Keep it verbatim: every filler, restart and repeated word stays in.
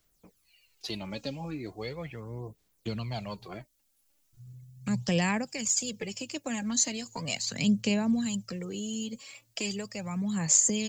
Si no metemos videojuegos, yo, yo no me anoto, ¿eh? Ah, claro que sí, pero es que hay que ponernos serios con eso. ¿En qué vamos a incluir? ¿Qué es lo que vamos a hacer?